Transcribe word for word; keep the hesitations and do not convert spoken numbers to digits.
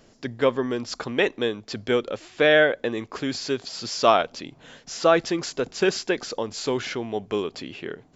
the government's commitment to build a fair and inclusive society, citing statistics on social mobility here.